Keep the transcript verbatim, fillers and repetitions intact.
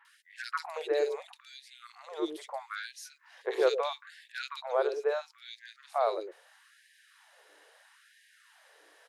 Já tô com ideias muito boas, um minuto de conversa. Eu já tô, já tô com várias ideias boas, mas me fala.